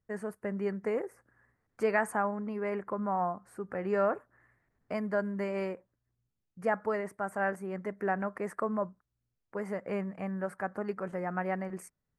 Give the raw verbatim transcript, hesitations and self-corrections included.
esos pendientes, llegas a un nivel como superior en donde ya puedes pasar al siguiente plano, que es como, pues en, en los católicos le llamarían el cielo,